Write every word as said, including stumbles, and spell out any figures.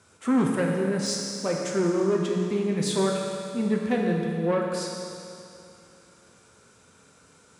True friendliness, like true religion, being in a sort independent of works.